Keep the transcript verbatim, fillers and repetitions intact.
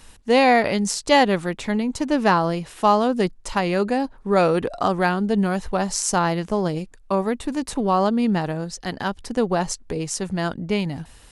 There, instead of returning to the valley, follow the Tioga Road around the northwest side of the lake, over to the Tuolumne Meadows, and up to the west base of Mount Dana.